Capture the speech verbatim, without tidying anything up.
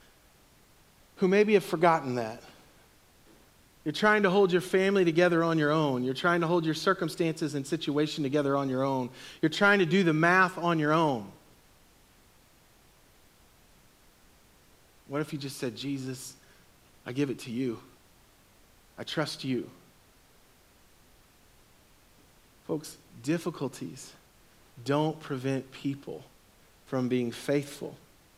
who maybe have forgotten that. You're trying to hold your family together on your own. You're trying to hold your circumstances and situation together on your own. You're trying to do the math on your own. What if you just said, Jesus, I give it to you. I trust you. Folks, difficulties don't prevent people from being faithful